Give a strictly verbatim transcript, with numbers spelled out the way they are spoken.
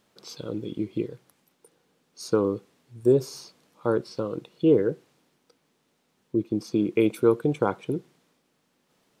sound that you hear. So this heart sound here, we can see atrial contraction,